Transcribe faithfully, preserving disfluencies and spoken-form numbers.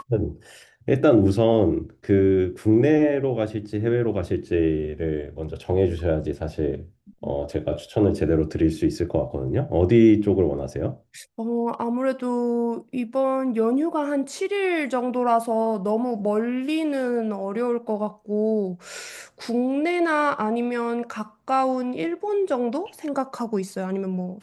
음, 일단 우선 그 국내로 가실지 해외로 가실지를 먼저 정해 주셔야지 사실 어, 제가 추천을 제대로 드릴 수 있을 것 같거든요. 어디 쪽을 원하세요? 어, 아무래도 이번 연휴가 한 칠 일 정도라서 너무 멀리는 어려울 것 같고, 국내나 아니면 가까운 일본 정도 생각하고 있어요. 아니면 뭐